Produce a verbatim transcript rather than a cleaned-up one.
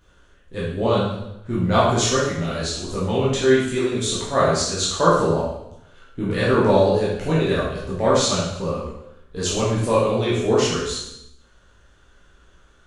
and one whom Malchus recognized with a momentary feeling of surprise as Carthalon, whom Etherbald had pointed out at the Barstein Club as one who thought only of Vorschers.